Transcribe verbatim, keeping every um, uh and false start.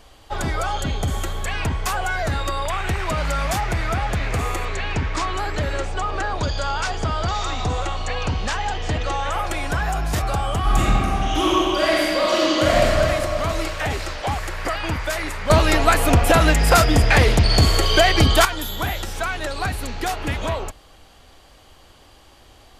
Like some Teletubbies, ayy. Baby diamonds wet, shining like some guppies. Whoa.